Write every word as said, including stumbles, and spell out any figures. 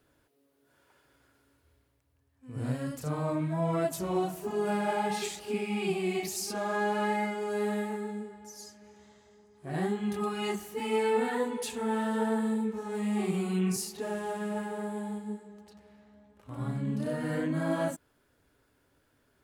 Let our mortal flesh keep silence, and with fear and trembling stand, ponder nothing.